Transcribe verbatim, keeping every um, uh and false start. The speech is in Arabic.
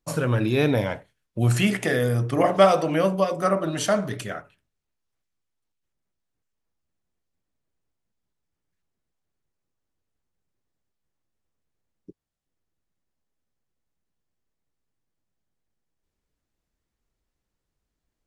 مصر مليانه يعني. وفي ك- تروح بقى دمياط بقى تجرب المشبك يعني.